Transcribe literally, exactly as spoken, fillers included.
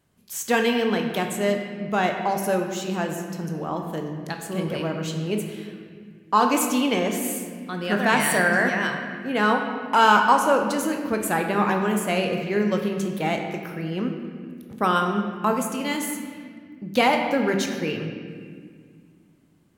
stunning and like gets it, but also she has tons of wealth and Absolutely. Can get whatever she needs. Augustinus, on the professor, other hand, yeah. you know, uh, also just a quick side note, I want to say if you're looking to get the cream from Augustinus, get the rich cream.